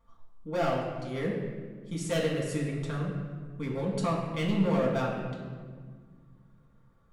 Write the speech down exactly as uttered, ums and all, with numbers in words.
"Well, dear," he said in a soothing tone, "we won't talk any more about it."